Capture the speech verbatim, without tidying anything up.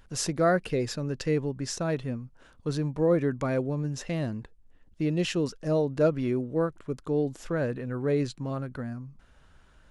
A cigar case on the table beside him was embroidered by a woman's hand. The initials L W worked with gold thread in a raised monogram.